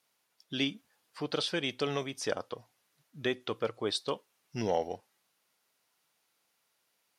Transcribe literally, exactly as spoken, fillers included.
Lì fu trasferito al noviziato, detto per questo "nuovo".